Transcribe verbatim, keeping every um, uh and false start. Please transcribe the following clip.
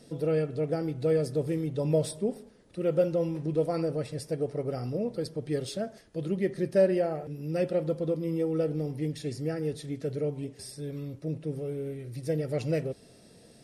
drogami dojazdowymi do mostów, które będą budowane właśnie z tego programu, to jest po pierwsze. Po drugie, kryteria najprawdopodobniej nie ulegną większej zmianie, czyli te drogi z punktu widzenia ważnego